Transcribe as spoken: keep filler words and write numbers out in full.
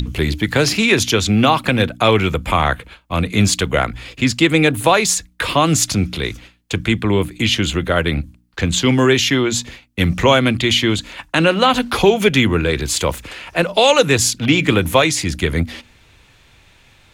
please, because he is just knocking it out of the park on Instagram. He's giving advice constantly to people who have issues regarding consumer issues, employment issues, and a lot of COVID-y related stuff. And all of this legal advice he's giving